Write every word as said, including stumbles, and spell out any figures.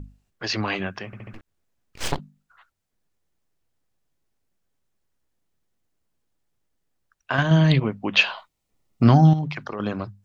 Pues imagínate. Ay, pucha. No, qué problema.